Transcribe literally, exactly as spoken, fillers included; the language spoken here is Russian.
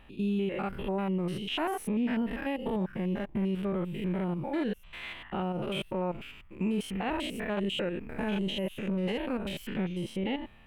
И актуально сейчас именно такая гонка на помидоров гиперболы, что мы себя всегда решали, каждый часть этого, каждый себя.